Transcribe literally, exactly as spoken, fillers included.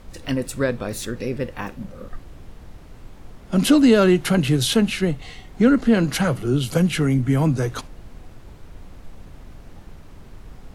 and it's read by Sir David Attenborough. Until the early twentieth century, European travellers venturing beyond their